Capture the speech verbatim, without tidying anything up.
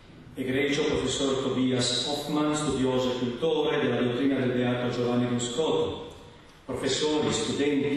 Egregio professor Tobias Hoffmann, studioso e cultore della dottrina del Beato Giovanni Boscotto, professori, studenti